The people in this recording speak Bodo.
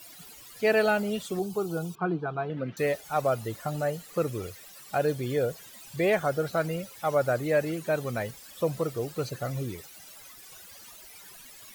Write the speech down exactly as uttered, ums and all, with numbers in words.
केरेलानि सुबुंफोरजों फालिजानाय मोनसे आबाद दैखांनाय फोरबो आरो बेयो बे हादोरसानि आबादारियारि गारबोनाय समफोरखौ गोसोखांहोयो।